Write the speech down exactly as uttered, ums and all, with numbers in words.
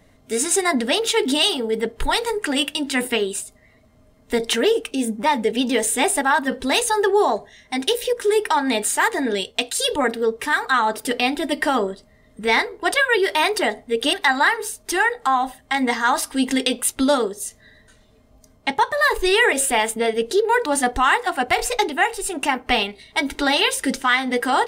This is an adventure game with a point-and-click interface. The trick is that the video says about the place on the wall, and if you click on it suddenly, a keyboard will come out to enter the code. Then, whatever you enter, the game alarms turn off and the house quickly explodes. A popular theory says that the keyboard was a part of a Pepsi advertising campaign and players could find the code